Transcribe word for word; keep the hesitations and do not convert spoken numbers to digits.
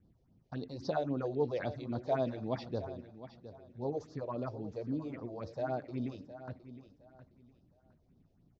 الإنسان لو وضع في مكان وحده ووفر له جميع وسائل